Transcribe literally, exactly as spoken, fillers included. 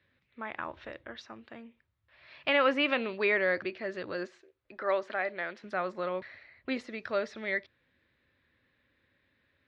my outfit or something. And it was even weirder because it was girls that I had known since I was little. We used to be close when we were